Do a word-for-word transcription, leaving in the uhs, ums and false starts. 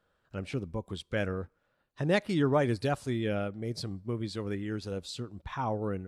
and I'm sure the book was better. Haneke, you're right, has definitely uh, made some movies over the years that have certain power and